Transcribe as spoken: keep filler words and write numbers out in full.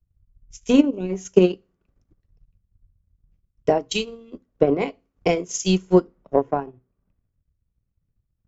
steamed rice cake, daging penyet, and seafood hor fun.